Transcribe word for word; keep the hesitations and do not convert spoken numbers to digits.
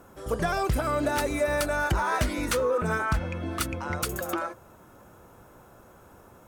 For downtown Diana, Arizona.